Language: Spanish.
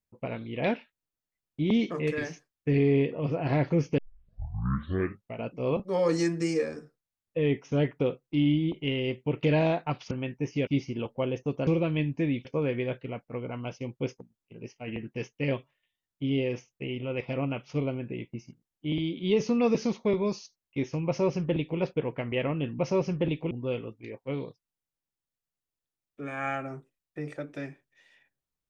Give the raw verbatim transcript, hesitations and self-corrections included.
para mirar y Ok. este, o sea, ajá, justo para todo. Hoy en día. Exacto, y eh, porque era absolutamente cierto, difícil, lo cual es total, absurdamente difícil debido a que la programación pues como que les falló el testeo y este y lo dejaron absurdamente difícil. Y, y es uno de esos juegos que son basados en películas, pero cambiaron el basados en películas al mundo de los videojuegos. Claro. Fíjate.